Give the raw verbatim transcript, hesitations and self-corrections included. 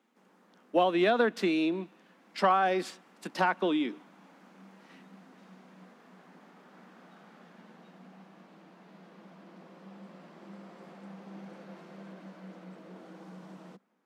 while the other team tries to tackle you.